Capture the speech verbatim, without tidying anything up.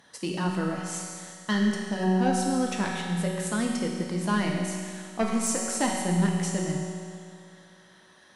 the avarice, and her personal attractions excited the desires of his successor Maximin.